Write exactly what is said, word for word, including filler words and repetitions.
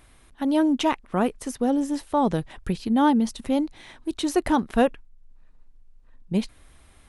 And young Jack writes as well as his father, pretty nigh, Mister Finn, which is a comfort. Miss